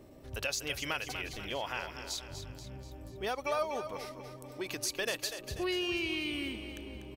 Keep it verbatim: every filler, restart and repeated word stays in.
The destiny of humanity is in your hands. We have a globe! We can spin it! Whee!